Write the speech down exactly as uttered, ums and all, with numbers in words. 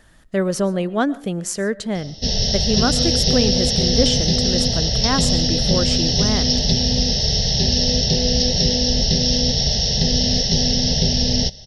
There was only one thing certain, that he must explain his condition to Miss Boncassen before she went.